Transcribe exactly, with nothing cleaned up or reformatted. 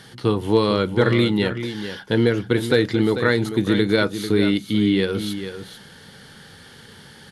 в Берлине между представителями украинской делегации и